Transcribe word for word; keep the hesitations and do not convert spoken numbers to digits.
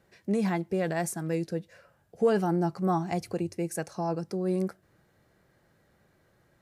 Néhány példa eszembe jut, hogy hol vannak ma egykor itt végzett hallgatóink.